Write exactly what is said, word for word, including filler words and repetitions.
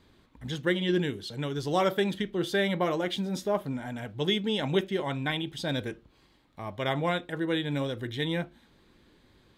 I'm just bringing you the news. I know there's a lot of things people are saying about elections and stuff, and, and I, believe me, I'm with you on ninety percent of it. Uh, but I want everybody to know that Virginia